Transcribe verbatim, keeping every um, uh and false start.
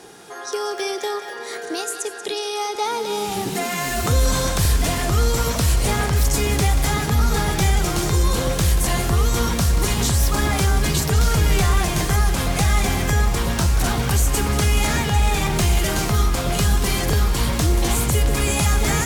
Всю беду вместе преодолеем.